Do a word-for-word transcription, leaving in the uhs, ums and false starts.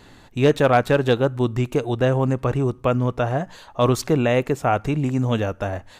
यह चराचर जगत बुद्धि के उदय होने पर ही उत्पन्न होता है और उसके लय के साथ ही लीन हो जाता है।